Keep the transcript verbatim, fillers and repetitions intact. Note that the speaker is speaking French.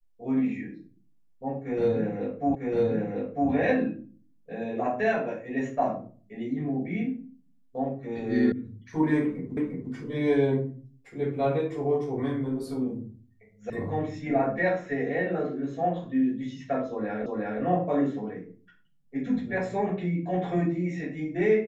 religieuse. Donc, Mhm, euh, pour, mhm, euh, pour elle, euh, la terre, elle est stable, elle est immobile. Donc, euh, Et tous les, tous les, tous les planètes tournent autour, même, même le Soleil. c'est D'accord. comme si la Terre, c'est elle, le centre du, du système solaire, et non pas le Soleil. Et toute Mhm. personne qui contredit cette idée